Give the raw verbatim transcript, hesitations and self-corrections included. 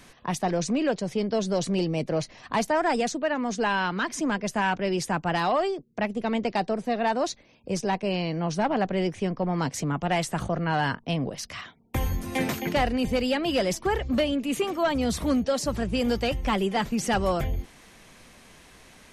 hasta los mil ochocientos a dos mil metros. A esta hora ya superamos la máxima que está prevista para hoy, prácticamente catorce grados es la que nos daba la predicción como máxima para esta jornada en Huesca. Carnicería Miguel Square, veinticinco años juntos ofreciéndote calidad y sabor.